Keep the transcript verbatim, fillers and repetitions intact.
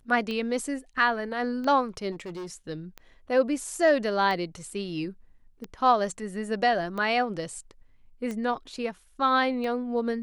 My dear Missus Allen, I long to introduce them. They will be so delighted to see you. The tallest is Isabella, my eldest. Is not she a fine young woman?